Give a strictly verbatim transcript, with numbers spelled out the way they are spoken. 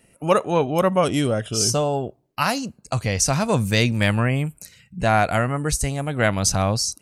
What, what what about you, actually? So I okay, so I have a vague memory that I remember staying at my grandma's house,